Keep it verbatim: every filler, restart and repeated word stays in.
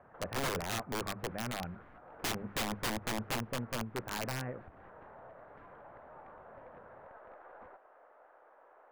แต่ถ้าอยู่แล้วมีความสุขแน่นอนส่งส่งส่งส่งส่งส่งส่งสุดท้ายได้